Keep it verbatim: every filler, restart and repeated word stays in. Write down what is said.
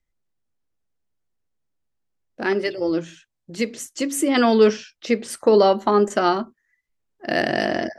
Bence de olur. Cips, cips yiyen olur. Cips, kola, Fanta. Ee,